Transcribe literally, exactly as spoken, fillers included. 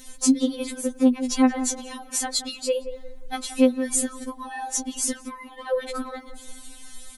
To me it was a thing of terror to behold such beauty, and feel myself a while to be so rude I would comment.